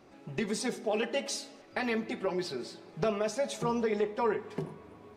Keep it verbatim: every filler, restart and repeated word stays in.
divisive politics and empty promises. The message from the electorate